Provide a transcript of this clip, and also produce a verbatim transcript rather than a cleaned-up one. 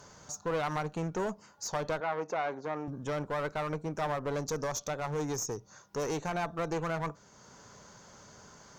করে আমার কিন্তু ছয় টাকা হয়েছে, একজন জয়েন করার কারণে কিন্তু আমার ব্যালেন্সে দশ টাকা হয়ে গেছে। তো এখানে আপনারা দেখুন এখন